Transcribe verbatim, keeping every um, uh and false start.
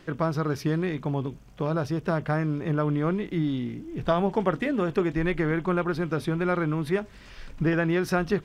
Panza recién, eh, como todas las siestas acá en, en la Unión, y estábamos compartiendo esto que tiene que ver con la presentación de la renuncia de Daniel Sánchez